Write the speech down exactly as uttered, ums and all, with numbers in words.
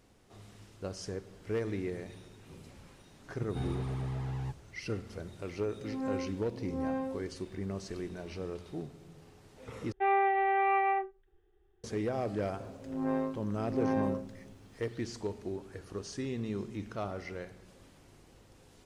da se prelije krv žrtven, ž, ž, životinja koje su prinosili na žrtvu i se javlja tom nadležnom episkopu Efrosiniju i kaže: